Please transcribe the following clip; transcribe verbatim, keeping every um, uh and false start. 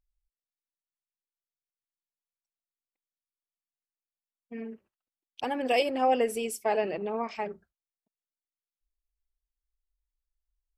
مم. انا من رأيي ان هو لذيذ فعلا، لان هو حلو.